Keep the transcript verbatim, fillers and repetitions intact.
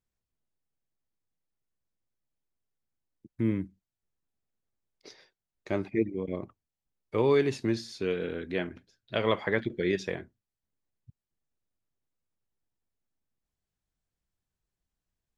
مم. كان حلو آه. هو ويل سميث آه، جامد، اغلب حاجاته كويسه يعني.